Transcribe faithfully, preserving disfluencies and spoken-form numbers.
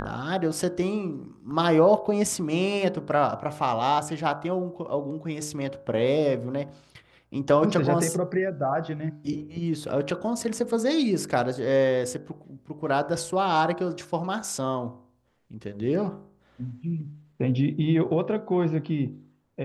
da área, você tem maior conhecimento para para falar, você já tem algum, co- algum conhecimento prévio, né? Então eu Hum, te Você já tem aconselho. propriedade, né? Isso, eu te aconselho você fazer isso, cara. É, você procu- procurar da sua área que é de formação, entendeu? Entendi. Entendi. E outra coisa que